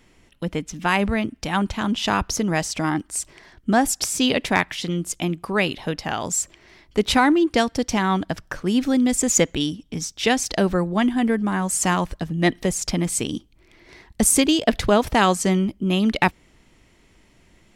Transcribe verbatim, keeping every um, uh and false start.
with its vibrant downtown shops and restaurants, must-see attractions, and great hotels. The charming delta town of Cleveland, Mississippi is just over one hundred miles south of Memphis, Tennessee. A city of twelve thousand named after